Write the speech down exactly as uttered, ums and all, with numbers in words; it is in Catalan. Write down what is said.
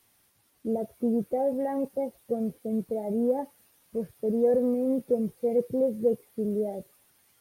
L'activitat blanca es concentraria posteriorment en cercles d'exiliats.